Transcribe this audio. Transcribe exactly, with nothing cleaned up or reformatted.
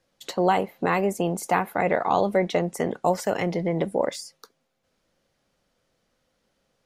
to Life magazine staff writer Oliver Jensen also ended in divorce.